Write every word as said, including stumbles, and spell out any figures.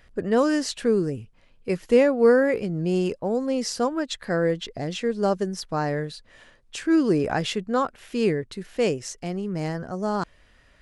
But know this truly, if there were in me only so much courage as your love inspires, truly I should not fear to face any man alive.